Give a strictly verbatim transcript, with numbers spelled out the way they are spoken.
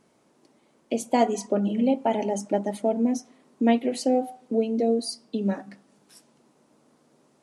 Está disponible para las plataformas Microsoft Windows y Mac.